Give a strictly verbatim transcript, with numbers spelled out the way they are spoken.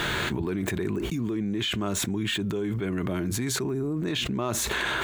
We're learning today Le'iloi Nishmas Moshe Dov ben Rabbi Aaron Zissel, Le'iloi Nishmas